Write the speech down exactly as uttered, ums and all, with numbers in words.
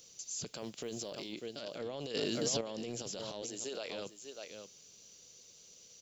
circumference or uh, around the, the surroundings of the house? Is it like a